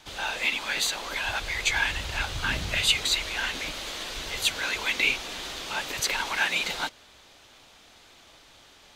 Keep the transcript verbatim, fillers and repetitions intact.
Uh, anyway, so we're gonna up here trying it out. I, as you can see behind me, it's really windy, but that's kind of what I need.